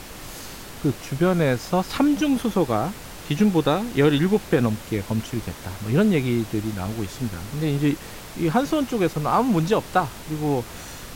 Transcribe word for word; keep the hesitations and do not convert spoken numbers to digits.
그 주변에서 삼중 수소가 기준보다 십칠 배 넘게 검출이 됐다, 뭐 이런 얘기들이 나오고 있습니다. 근데 이제 이 한수원 쪽에서는 아무 문제 없다, 그리고